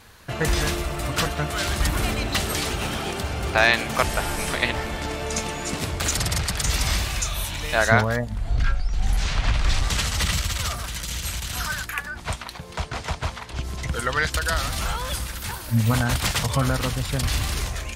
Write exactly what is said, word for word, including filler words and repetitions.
Corta. Está en corta. Bueno. De acá. Bueno. El hombre está acá, ¿eh? Buena, ojo en la rotación.